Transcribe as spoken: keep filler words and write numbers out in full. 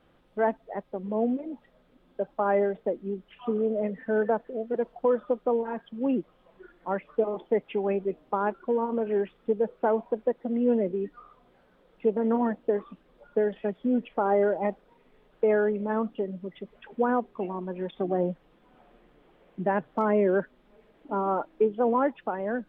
threats at the moment, the fires that you've seen and heard of over the course of the last week are still situated five kilometers to the south of the community. To the north, there's there's a huge fire at Berry Mountain, which is twelve kilometers away. That fire uh, is a large fire.